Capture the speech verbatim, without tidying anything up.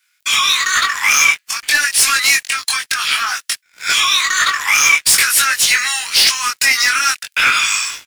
Опять звонит какой-то гад. Сказать ему, что ты не рад.